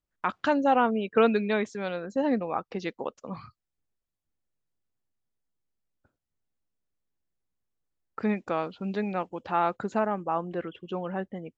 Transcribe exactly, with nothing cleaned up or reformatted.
악한 사람이 그런 능력이 있으면은 세상이 너무 악해질 것 같잖아. 그니까 전쟁 나고 다 그 사람 마음대로 조종을 할 테니까.